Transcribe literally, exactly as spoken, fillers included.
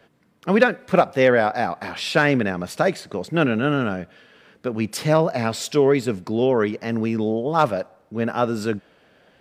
And we don't put up there our, our, our shame and our mistakes, of course. No, no, no, no, no. But we tell our stories of glory and we love it when others are